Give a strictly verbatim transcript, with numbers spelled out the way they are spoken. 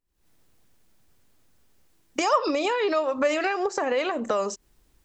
Dios mío, y no me dio una mozzarella entonces.